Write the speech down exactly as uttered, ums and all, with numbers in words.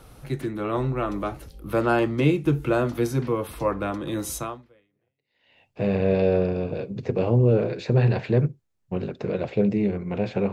it in the long run, but when I made the plan visible for them in some way. آه بتبقى هو شبه الأفلام، ولا بتبقى الأفلام دي ملهاش علاقة